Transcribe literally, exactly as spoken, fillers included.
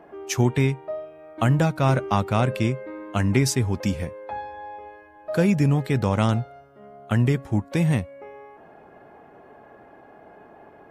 छोटे अंडाकार आकार के अंडे से होती है। कई दिनों के दौरान अंडे फूटते हैं